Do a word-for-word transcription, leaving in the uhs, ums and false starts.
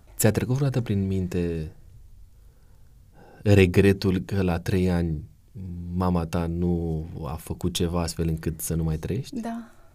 Ți-a trecut vreodată prin minte regretul că la trei ani mama ta nu a făcut ceva astfel încât să nu mai trăiești? Da.